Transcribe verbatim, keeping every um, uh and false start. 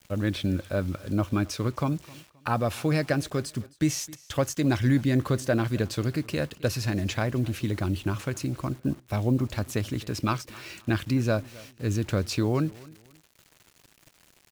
Menschen äh, nochmal zurückkommen. Aber vorher ganz kurz, du bist trotzdem nach Libyen kurz danach wieder zurückgekehrt. Das ist eine Entscheidung, die viele gar nicht nachvollziehen konnten, warum du tatsächlich das machst nach dieser äh, Situation.